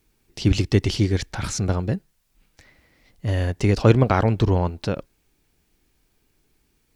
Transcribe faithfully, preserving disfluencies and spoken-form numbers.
хэвлэгдээ дэлхийгээр тархсан байгаа юм байна. Тэгээд two thousand fourteen онд